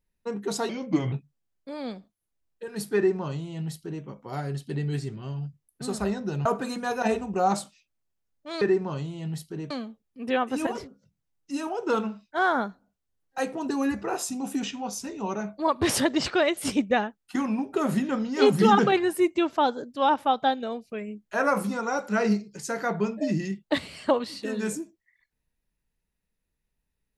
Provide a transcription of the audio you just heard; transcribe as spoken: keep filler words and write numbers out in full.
lembro que eu saí andando. Hum. Eu não esperei mãe, eu não esperei papai, eu não esperei meus irmãos. Eu só hum. saí andando. Aí eu peguei e me agarrei no braço. Hum. Não esperei mãe, eu não esperei... Hum. De uma pessoa... e, eu, e eu andando. Ah. Aí quando eu olhei pra cima, eu fui achei uma senhora. Uma pessoa desconhecida. Que eu nunca vi na minha e vida. E tua mãe não sentiu falta, tua falta não, foi? Ela vinha lá atrás, se acabando de rir. Entendeu?